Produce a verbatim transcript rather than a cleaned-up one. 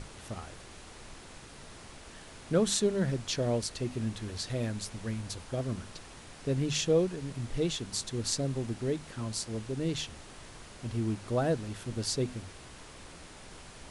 five. No sooner had Charles taken into his hands the reins of government than he showed an impatience to assemble the great council of the nation, and he would gladly, for the sake of